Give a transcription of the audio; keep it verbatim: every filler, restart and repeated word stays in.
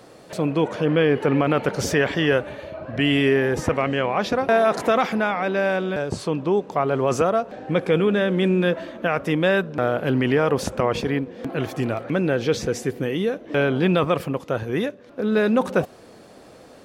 صندوق حماية المناطق السياحية ب سبعمائة وعشرة اقترحنا على الصندوق على الوزارة مكنونا من اعتماد المليار وستة وعشرين ألف دينار. عملنا جلسة استثنائية للنظر في النقطة هذه. النقطة